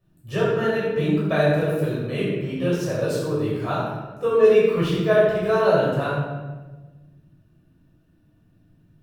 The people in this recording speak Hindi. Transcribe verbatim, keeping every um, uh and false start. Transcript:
जब मैंने पिंक पैंथर फ़िल्म में पीटर सेलर्स को देखा तो मेरी खुशी का ठिकाना न था।